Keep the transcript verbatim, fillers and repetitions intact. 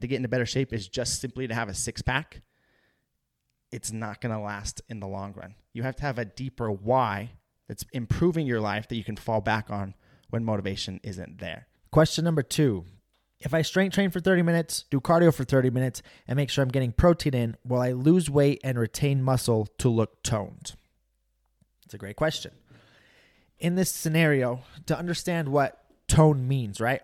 to get into better shape is just simply to have a six pack, it's not going to last in the long run. You have to have a deeper why that's improving your life that you can fall back on when motivation isn't there. Question number two. If I strength train for thirty minutes, do cardio for thirty minutes, and make sure I'm getting protein in, will I lose weight and retain muscle to look toned? It's a great question. In this scenario, to understand what tone means, right?